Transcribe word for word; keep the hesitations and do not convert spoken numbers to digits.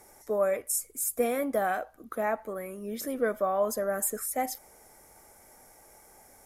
sports, stand-up grappling usually revolves around successful